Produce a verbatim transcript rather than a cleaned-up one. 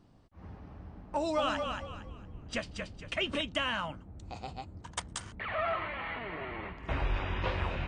All right. All right. Just, just, just keep it down.